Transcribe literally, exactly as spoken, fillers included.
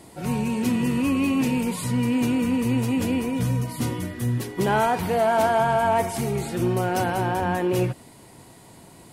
Ίσης να κάτσεις μάνι